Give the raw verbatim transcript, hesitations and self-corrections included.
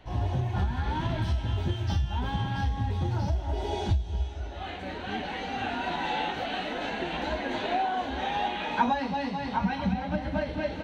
Apa? Apa ini?